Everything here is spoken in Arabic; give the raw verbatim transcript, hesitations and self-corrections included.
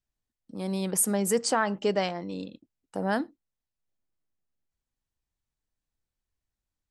يعني بس ما يزيدش عن كده يعني. تمام.